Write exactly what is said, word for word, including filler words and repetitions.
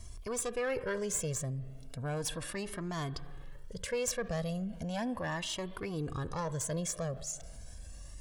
It was a very early season. The roads were free from mud. The trees were budding, and the young grass showed green on all the sunny slopes.